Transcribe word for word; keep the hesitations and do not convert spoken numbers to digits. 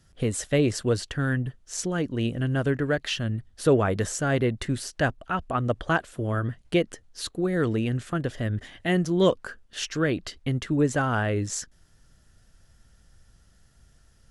His face was turned slightly in another direction, so I decided to step up on the platform, get squarely in front of him, and look straight into his eyes.